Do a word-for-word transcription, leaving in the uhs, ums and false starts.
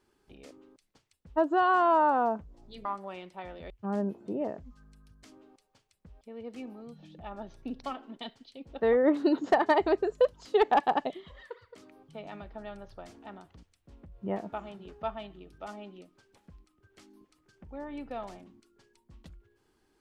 See it. Huzzah! You wrong way entirely. Right? I didn't see it. Kaylee, have you moved? Emma's not managing. The Third time is a try. Okay, Emma, come down this way. Emma. Yeah. Behind you, behind you, behind you. Where are you going?